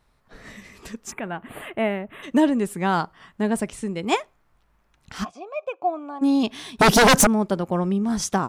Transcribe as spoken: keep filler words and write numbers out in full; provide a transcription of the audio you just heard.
どっちかな、えー、なるんですが、長崎住んでね、初めてこんなに雪が積もったところ見ました。